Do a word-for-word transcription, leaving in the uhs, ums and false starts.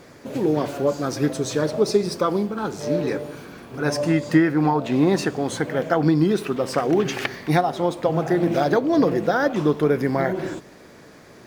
Pulou uma foto nas redes sociais que vocês estavam em Brasília. Parece que teve uma audiência com o secretário, o ministro da Saúde, em relação ao Hospital Maternidade. Alguma novidade, doutora Wimar?